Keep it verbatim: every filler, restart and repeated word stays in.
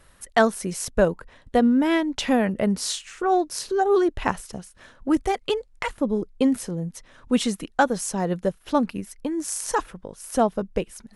As Elsie spoke, the man turned and strolled slowly past us, with that ineffable insolence which is the other side of the flunkey's insufferable self-abasement.